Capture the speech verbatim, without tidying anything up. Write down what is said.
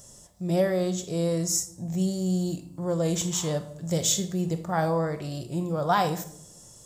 Marriage is the relationship that should be the priority in your life.